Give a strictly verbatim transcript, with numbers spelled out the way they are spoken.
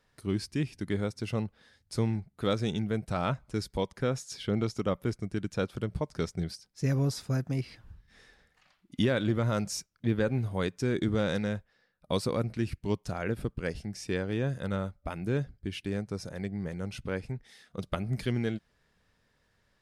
grüß dich. Du gehörst ja schon zum quasi Inventar des Podcasts. Schön, dass du da bist und dir die Zeit für den Podcast nimmst. Servus, freut mich. Ja, lieber Hans, wir werden heute über eine außerordentlich brutale Verbrechensserie einer Bande, bestehend aus einigen Männern, sprechen. Und Bandenkriminalität